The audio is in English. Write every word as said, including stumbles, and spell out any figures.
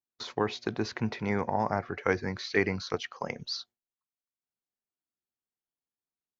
was forced to discontinue all advertising stating such claims.